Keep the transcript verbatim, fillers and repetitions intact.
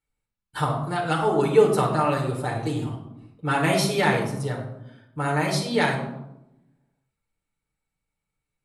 好，那然后我又找到了一个反例哈，马来西亚也是这样，马来西亚